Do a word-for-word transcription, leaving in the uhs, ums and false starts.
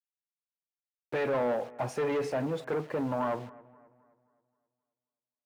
Pero hace diez años creo que no hago.